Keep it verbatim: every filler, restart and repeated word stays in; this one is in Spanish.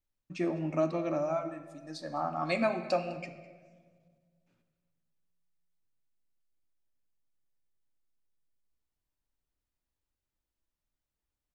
noche o un rato agradable el fin de semana. A mí me gusta mucho.